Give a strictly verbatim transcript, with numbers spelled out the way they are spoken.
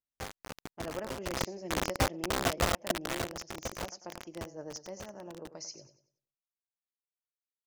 Elabora projeccions a mitjà termini i a llarg termini de les principals partides de despesa de l'Agrupació.